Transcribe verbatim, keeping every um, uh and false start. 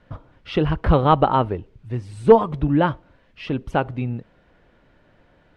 של הכרה בעוול, וזו הגדולה של פסק דין